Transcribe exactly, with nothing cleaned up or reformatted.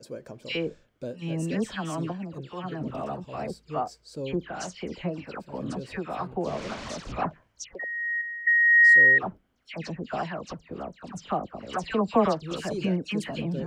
That's where it comes from. But nu kan man behandla barnen bara för att titta till tänker på natura huolella. So, enkä sitä helposti välttämättä saatavilla. Kyllä korostuu se, että